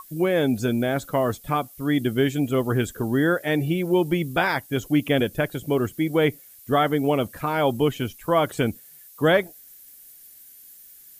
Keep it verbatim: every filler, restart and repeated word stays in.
wins in NASCAR's top three divisions over his career, and he will be back this weekend at Texas Motor Speedway driving one of Kyle Busch's trucks. And, Greg,